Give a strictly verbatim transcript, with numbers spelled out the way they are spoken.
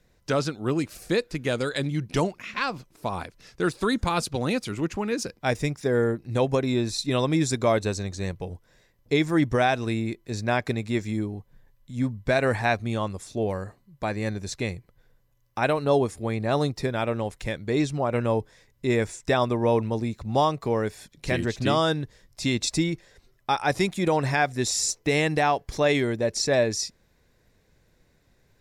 doesn't really fit together, and you don't have five. There's three possible answers. Which one is it? I think there nobody is, you know, let me use the guards as an example. Avery Bradley is not going to give you, you better have me on the floor by the end of this game. I don't know if Wayne Ellington, I don't know if Kent Bazemore, I don't know if down the road Malik Monk or if Kendrick T H T. Nunn, T H T. I, I think you don't have this standout player that says,